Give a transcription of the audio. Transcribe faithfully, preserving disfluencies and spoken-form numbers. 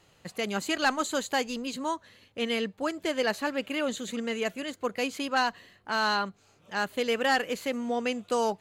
Este año. Asier Lamoso está allí mismo, en el Puente de la Salve, creo, en sus inmediaciones, porque ahí se iba a, a celebrar ese momento